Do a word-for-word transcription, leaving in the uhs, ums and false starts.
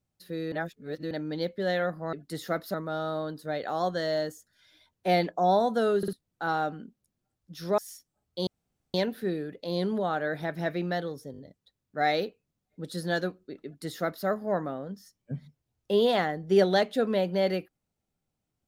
food after they're gonna manipulate our hormones, disrupts hormones, right? All this and all those um, drugs and, and food and water have heavy metals in it, right? Which is another, it disrupts our hormones. And the electromagnetic